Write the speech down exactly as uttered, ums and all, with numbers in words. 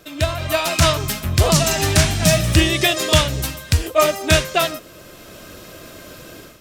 Ja, ja, ja, oh. Ziegenmann öffnet dann